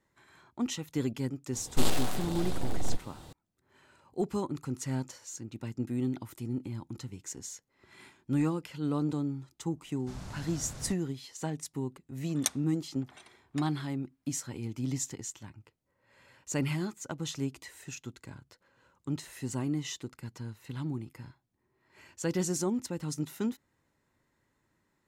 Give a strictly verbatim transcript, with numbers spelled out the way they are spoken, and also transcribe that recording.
und Chefdirigent des Tokyo Philharmonic Orchestra. Oper und Konzert sind die beiden Bühnen, auf denen er unterwegs ist. New York, London, Tokio, Paris, Zürich, Salzburg, Wien, München, Mannheim, Israel, die Liste ist lang. Sein Herz aber schlägt für Stuttgart und für seine Stuttgarter Philharmoniker. Seit der Saison zweitausendfünf